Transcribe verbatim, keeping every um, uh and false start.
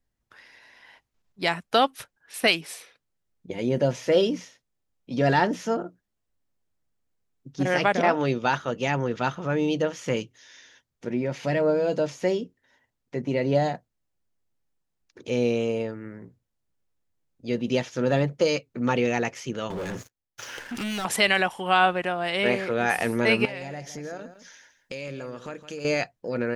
Ya, top seis. Ya, yo top seis y yo lanzo. Me Quizás queda preparo. muy bajo, queda muy bajo para mí mi top seis. Pero yo fuera hueveo top seis te tiraría. em, yo diría absolutamente Mario Galaxy dos, weón. No sé, no lo he jugado, pero No he eh, jugado, hermano, sé Mario que... Galaxy dos es lo mejor que. Bueno,